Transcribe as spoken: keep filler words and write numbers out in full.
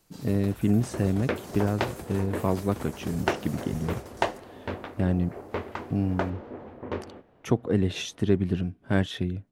e, filmi sevmek biraz e, fazla kaçıyormuş gibi geliyor. Yani hmm, çok eleştirebilirim her şeyi.